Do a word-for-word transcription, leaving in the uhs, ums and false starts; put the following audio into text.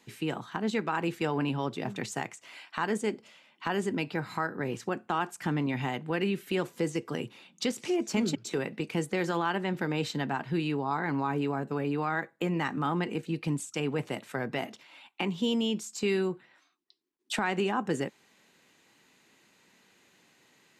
feel? How does your body feel when he holds you after sex? How does it how does it make your heart race? What thoughts come in your head? What do you feel physically? Just pay attention mm. to it, because there's a lot of information about who you are and why you are the way you are in that moment if you can stay with it for a bit. And he needs to try the opposite.